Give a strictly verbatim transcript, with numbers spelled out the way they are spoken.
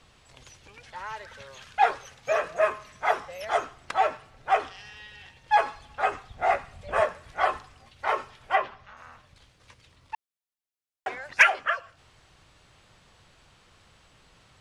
Got it, girl. There.